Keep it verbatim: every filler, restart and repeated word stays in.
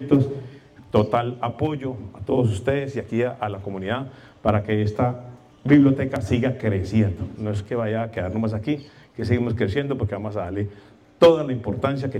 total apoyo a todos ustedes y aquí a, a la comunidad para que esta biblioteca siga creciendo. No es que vaya a quedar nomás aquí, que seguimos creciendo porque vamos a darle toda la importancia que